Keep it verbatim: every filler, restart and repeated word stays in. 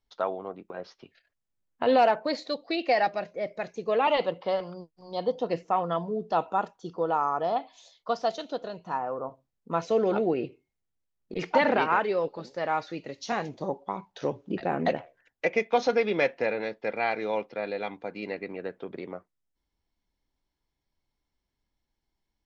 sta uno di questi? Allora, questo qui che era par- è particolare perché mm, mi ha detto che fa una muta particolare, costa centotrenta euro, ma solo Ah, lui. Il ah, bene. terrario costerà sui trecento o quattro, E, dipende. e che cosa devi mettere nel terrario oltre alle lampadine che mi hai detto prima?